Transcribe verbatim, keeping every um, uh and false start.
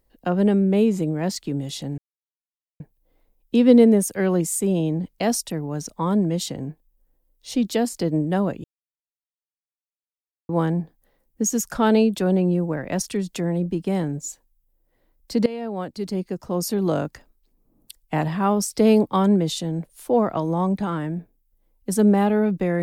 of an amazing rescue mission. Even in this early scene, Esther was on mission. She just didn't know it yet. One, this is Connie joining you where Esther's journey begins. Today I want to take a closer look at how staying on mission for a long time is a matter of bearing